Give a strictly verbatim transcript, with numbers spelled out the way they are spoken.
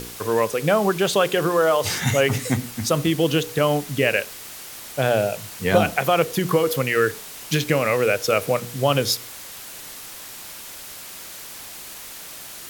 everywhere else. Like, no, we're just like everywhere else. Like, some people just don't get it. Uh, yeah. But I thought of two quotes when you were just going over that stuff. One, one is,